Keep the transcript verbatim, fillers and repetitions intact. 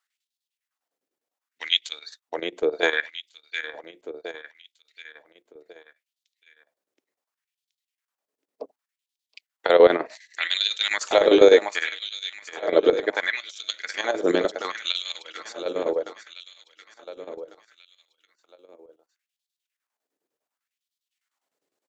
Bonitos, bonitos de bonitos de bonitos de bonitos de bonitos de de Pero bueno, al menos ya tenemos claro lo de que que la plática que tenemos estas vacaciones, al menos preguntarle a los abuelos, a los abuelos, a los abuelos, a los abuelos.